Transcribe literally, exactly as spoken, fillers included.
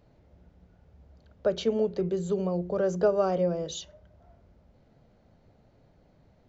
почему ты без умолку разговариваешь